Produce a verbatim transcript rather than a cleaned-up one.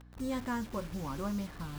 มีอาการปวดหัวด้วยไหมคะ